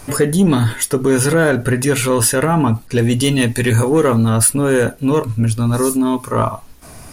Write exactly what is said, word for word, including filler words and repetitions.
Необходимо, чтобы Израиль придерживался рамок для ведения переговоров на основе норм международного права.